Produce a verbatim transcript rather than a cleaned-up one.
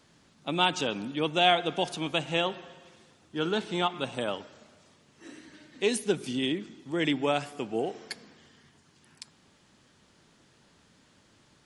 Imagine you're there at the bottom of a hill. You're looking up the hill. Is the view really worth the walk?